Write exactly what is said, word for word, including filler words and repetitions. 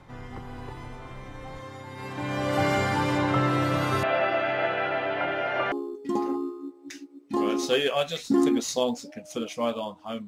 Right, so I just think a song that can finish right on home.